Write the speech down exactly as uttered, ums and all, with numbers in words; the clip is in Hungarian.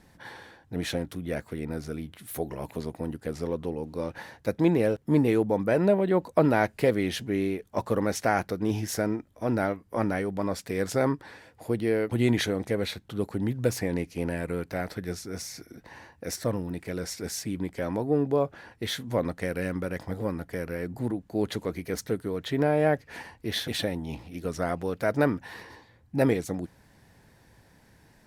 nem is nagyon tudják, hogy én ezzel így foglalkozok, mondjuk ezzel a dologgal. Tehát minél, minél jobban benne vagyok, annál kevésbé akarom ezt átadni, hiszen annál, annál jobban azt érzem, hogy, hogy én is olyan keveset tudok, hogy mit beszélnék én erről, tehát hogy ez, ez, ezt tanulni kell, ezt, ezt szívni kell magunkba, és vannak erre emberek, meg vannak erre guruk, kócsok, akik ezt tök jól csinálják, és, és ennyi igazából. Tehát nem, nem érzem úgy.